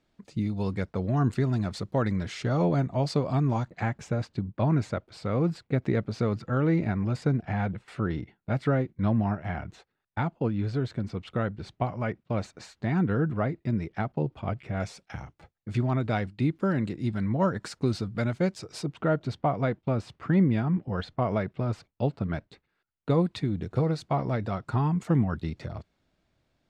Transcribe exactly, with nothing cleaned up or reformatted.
You will get the warm feeling of supporting the show and also unlock access to bonus episodes, get the episodes early, and listen ad-free. That's right, no more ads. Apple users can subscribe to Spotlight Plus Standard right in the Apple Podcasts app. If you want to dive deeper and get even more exclusive benefits, subscribe to Spotlight Plus Premium or Spotlight Plus Ultimate. Go to dakota spotlight dot com for more details.